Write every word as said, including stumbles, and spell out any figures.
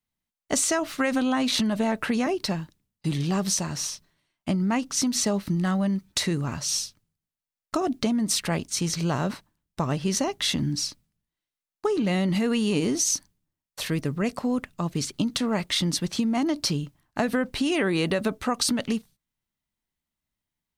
a self-revelation of our Creator who loves us and makes himself known to us. God demonstrates his love by his actions. We learn who he is through the record of his interactions with humanity over a period of approximately